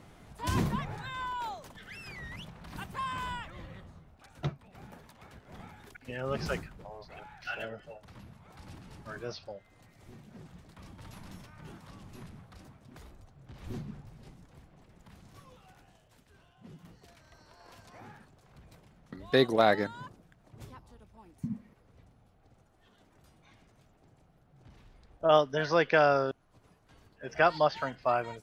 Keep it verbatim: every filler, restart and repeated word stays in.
Yeah, it looks like Kamal's never full. Or it is full. Big wagon. Well, there's like a. It's got mustering five and